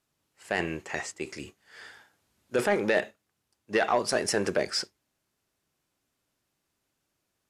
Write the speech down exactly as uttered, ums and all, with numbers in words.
fantastically. The fact that their outside centre-backs